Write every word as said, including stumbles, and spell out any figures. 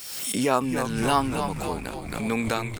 ꯌꯥꯝꯅ ꯂꯥꯡꯕ ꯃꯈꯣꯜꯅ ꯅꯨꯡꯗꯥꯡ